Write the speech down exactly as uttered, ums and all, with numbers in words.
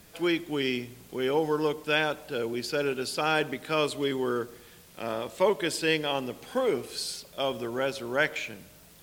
week we we overlooked that. Uh, we set it aside because we were uh, focusing on the proofs of the resurrection.